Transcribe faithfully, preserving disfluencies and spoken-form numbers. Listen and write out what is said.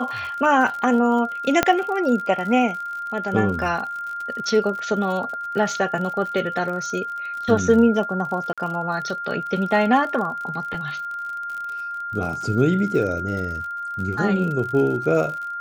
まあ、あの、田舎の方に行ったらね、まだうん。なんか、中国そのらしさが残ってるだろうし、少数うん。民族の方とかも、まあ、ちょっと行ってみたいなとは思ってます。まあ、その意味ではね、日はい。本の方が